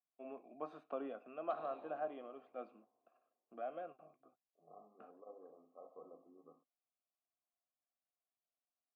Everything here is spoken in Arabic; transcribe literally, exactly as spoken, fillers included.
وم- وباصص طريقك، انما احنا عندنا هري ملوش لازمه، بامانه والله. آه والله أنا مش عارف أقول لك إيه بس.